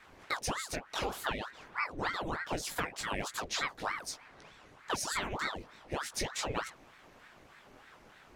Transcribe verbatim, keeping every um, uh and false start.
Fantastic coffee. Wow, his factory is to chocolate. This is Andy. He's teaching us